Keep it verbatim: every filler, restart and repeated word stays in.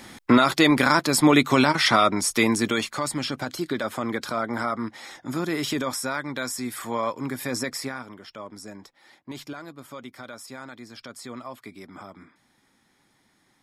Nach dem Grad des Molekularschadens, den Sie durch kosmische Partikel davongetragen haben, würde ich jedoch sagen, dass Sie vor ungefähr sechs Jahren gestorben sind. Nicht lange bevor die Cardassianer diese Station aufgegeben haben.